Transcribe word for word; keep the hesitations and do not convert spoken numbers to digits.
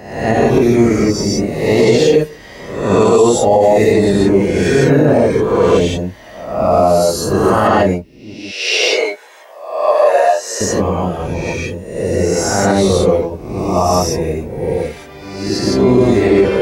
And using Asia, those all into a decoration, uh, defining the shape of that symbol is kind of